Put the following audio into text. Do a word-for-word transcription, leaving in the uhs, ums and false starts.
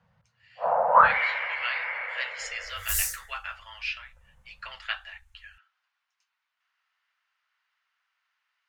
Le Gouvernement rallie ses hommes à la Croix-Avranchin et contre-attaque.